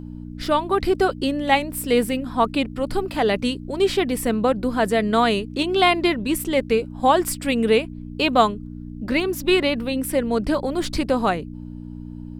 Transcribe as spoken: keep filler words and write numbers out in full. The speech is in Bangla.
সংগঠিত ইনলাইন স্লেজিং হকির প্রথম খেলাটি উনিশে ডিসেম্বর দুহাজার নয়ে ইংল্যান্ডের বিসলেতে হল স্টিংরে এবং গ্রিমসবি রেডউইংসের মধ্যে অনুষ্ঠিত হয়।